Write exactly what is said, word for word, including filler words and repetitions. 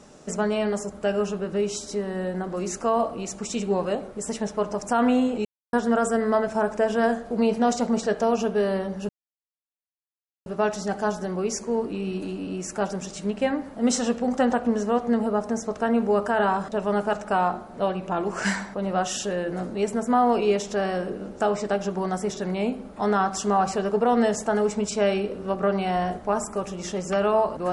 Zwalniają nas od tego, żeby wyjść na boisko i spuścić głowy. Jesteśmy sportowcami i każdym razem mamy w charakterze, w umiejętnościach myślę to, żeby, żeby walczyć na każdym boisku i, i, i z każdym przeciwnikiem. Myślę, że punktem takim zwrotnym chyba w tym spotkaniu była kara, czerwona kartka Oli Paluch, ponieważ no, jest nas mało i jeszcze stało się tak, że było nas jeszcze mniej. Ona trzymała środek obrony, stanęłyśmy dzisiaj w obronie płasko, czyli sześć zero. Była